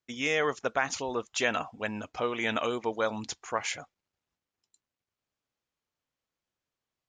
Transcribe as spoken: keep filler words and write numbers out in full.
The year of the Battle of Jena, when Napoleon overwhelmed Prussia.